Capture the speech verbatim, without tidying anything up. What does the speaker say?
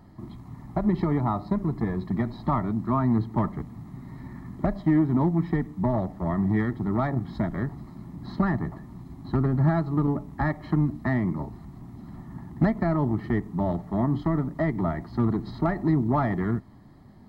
Let me show you how simple it is to get started drawing this portrait. Let's use an oval-shaped ball form here to the right of center, slant it so that it has a little action angle. Make that oval-shaped ball form sort of egg-like so that it's slightly wider